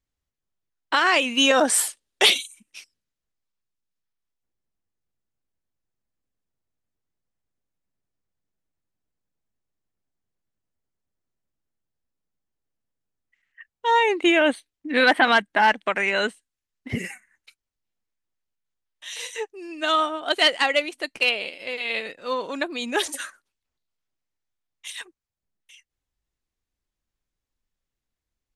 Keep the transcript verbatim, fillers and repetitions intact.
Ay, Dios. Ay, Dios. Me vas a matar, por Dios. No, o sea, habré visto que eh, u- unos minutos.